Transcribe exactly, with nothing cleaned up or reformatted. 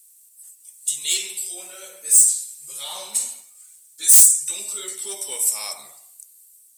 Die Nebenkrone ist braun bis dunkel purpurfarben.